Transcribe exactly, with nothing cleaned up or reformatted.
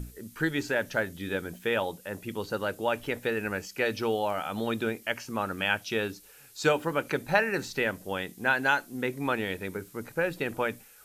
previously I've tried to do them and failed, and people said like, well, I can't fit it into my schedule, or I'm only doing X amount of matches. So from a competitive standpoint, not not making money or anything, but from a competitive standpoint,